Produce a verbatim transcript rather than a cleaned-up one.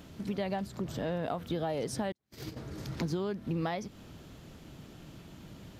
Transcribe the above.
wieder ganz gut äh, auf die Reihe. Ist halt so, die meisten